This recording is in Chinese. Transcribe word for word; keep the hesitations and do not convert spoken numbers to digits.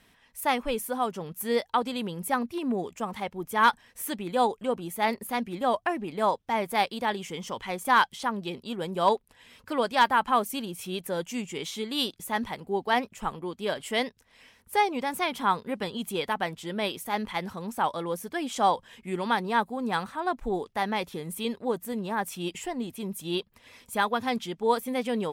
赛会四号种子奥地利名将蒂姆状态不佳，四比六、六比三、三比六、二比六败在意大利选手拍下，上演一轮游。克罗地亚大炮西里奇则拒绝失利，三盘过关，闯入第二圈。在女单赛场，日本一姐大阪直美三盘横扫俄罗斯对手，与罗马尼亚姑娘哈勒普、丹麦甜心沃兹尼亚奇顺利晋级。想要观看直播，现在就扭